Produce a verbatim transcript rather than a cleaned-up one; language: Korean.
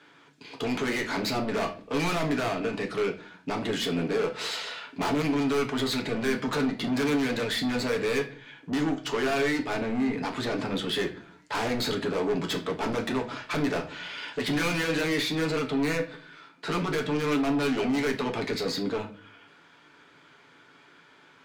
동포에게 감사합니다, 응원합니다는 댓글을 남겨주셨는데요. 많은 분들 보셨을 텐데 북한 김정은 위원장 신년사에 대해 미국 조야의 반응이 나쁘지 않다는 소식, 다행스럽기도 하고 무척 또 반갑기도 합니다. 김정은 위원장이 신년사를 통해 트럼프 대통령을 만날 용의가 있다고 밝혔지 않습니까?